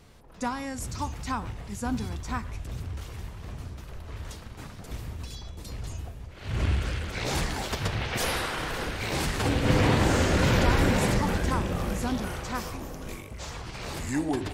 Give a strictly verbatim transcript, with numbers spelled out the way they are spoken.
Dire's top tower is under attack. Dire's top tower is under attack. You were